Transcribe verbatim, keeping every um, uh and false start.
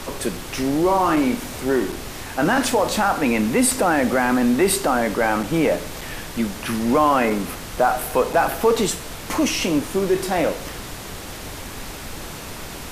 to drive through. And that's what's happening in this diagram, in this diagram here. You drive that foot. That foot is pushing through the tail.